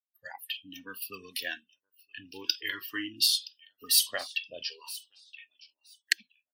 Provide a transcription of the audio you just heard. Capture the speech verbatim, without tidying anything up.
The craft never flew again, and both airframes were scrapped by July.